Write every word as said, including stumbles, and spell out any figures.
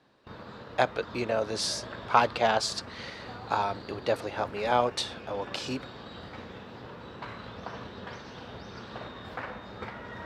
ep- you know, this podcast. Um, it would definitely help me out. I will keep